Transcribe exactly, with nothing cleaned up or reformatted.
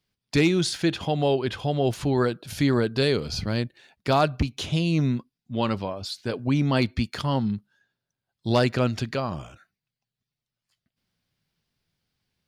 Deus fit homo et homo fuerat fieret Deus, right? God became one of us that we might become like unto God.